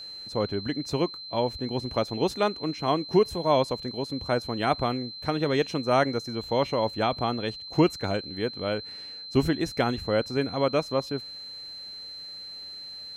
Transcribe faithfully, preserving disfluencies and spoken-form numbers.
Heute. Wir blicken zurück auf den großen Preis von Russland und schauen kurz voraus auf den großen Preis von Japan. Kann euch aber jetzt schon sagen, dass diese Vorschau auf Japan recht kurz gehalten wird, weil so viel ist gar nicht vorherzusehen. Aber das, was wir